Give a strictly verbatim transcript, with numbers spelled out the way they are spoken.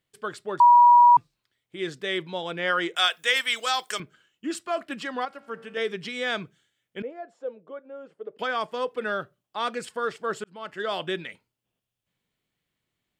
Pittsburgh Sports. He is Dave Molinari. Uh, Davey, welcome. You spoke to Jim Rutherford today, the G M, and he had some good news for the playoff opener August first versus Montreal, didn't he?